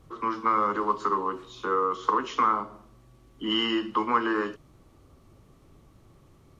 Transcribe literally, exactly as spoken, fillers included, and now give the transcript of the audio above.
Нужно релоцировать срочно. И думали...